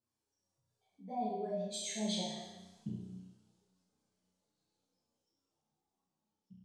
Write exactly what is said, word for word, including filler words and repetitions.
They were his treasure.